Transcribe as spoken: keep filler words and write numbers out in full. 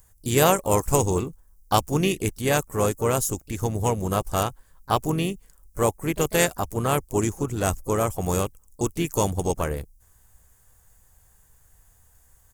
ইয়াৰ অৰ্থ হ'ল আপুনি এতিয়া ক্ৰয় কৰা চুক্তিসমূহৰ মুনাফা আপুনি প্ৰকৃততে আপোনাৰ পৰিশোধ লাভ কৰাৰ সময়ত অতি কম হ'ব পাৰে।